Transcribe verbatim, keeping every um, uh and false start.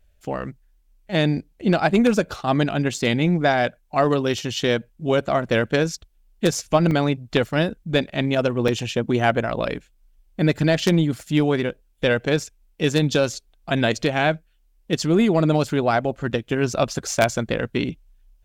form. And, you know, I think there's a common understanding that our relationship with our therapist is fundamentally different than any other relationship we have in our life. And the connection you feel with your therapist isn't just a nice to have. It's really one of the most reliable predictors of success in therapy.